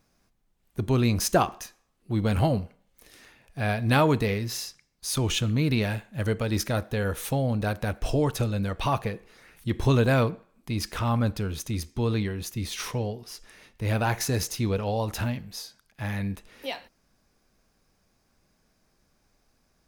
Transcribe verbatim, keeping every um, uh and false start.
The bullying stopped. We went home. Uh, nowadays, social media, everybody's got their phone, that, that portal in their pocket. You pull it out, these commenters, these bulliers, these trolls, they have access to you at all times. And yeah.